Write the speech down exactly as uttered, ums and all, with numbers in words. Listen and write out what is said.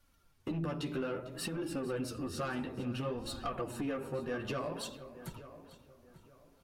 In particular, civil servants resigned in droves out of fear for their jobs.